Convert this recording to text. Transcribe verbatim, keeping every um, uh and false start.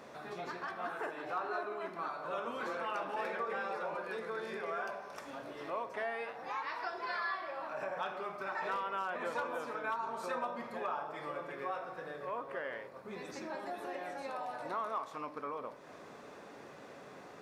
Dalla lui in mano. Da lui se non la vuoi a casa. Lo dico io, eh. Ok. Al contrario. Al contrario. No, no, non siamo, non siamo abituati noi a tenere. Ok. Quindi no, no, sono per loro.